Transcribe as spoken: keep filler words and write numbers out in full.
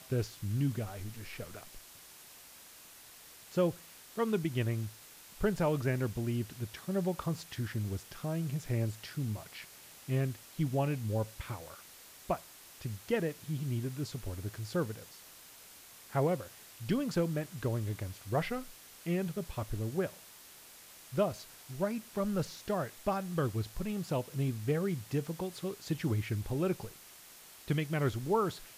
this new guy who just showed up. So, from the beginning, Prince Alexander believed the Turnerville Constitution was tying his hands too much, and he wanted more power. But to get it, he needed the support of the Conservatives. However, doing so meant going against Russia and the popular will. Thus, right from the start, Battenberg was putting himself in a very difficult situation politically. To make matters worse,